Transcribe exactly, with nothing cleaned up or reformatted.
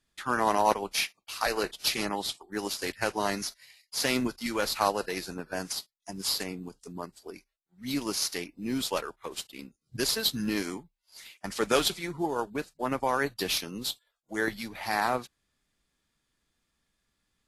turn on autopilot channels for real estate headlines. Same with U S holidays and events, and the same with the monthly real estate newsletter posting. This is new, and for those of you who are with one of our editions where you have